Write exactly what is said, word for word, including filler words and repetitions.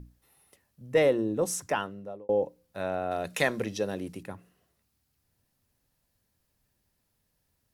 dello scandalo eh, Cambridge Analytica.